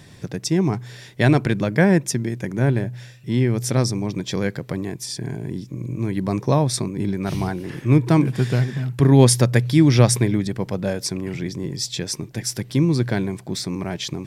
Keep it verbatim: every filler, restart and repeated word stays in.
эта тема, и она предлагает тебе и так далее. И вот сразу можно человека понять, ну, ебан Клаус он или нормальный. Ну, там это так, да. Просто такие ужасные люди попадаются мне в жизни, если честно. Так, с таким музыкальным вкусом мрачным.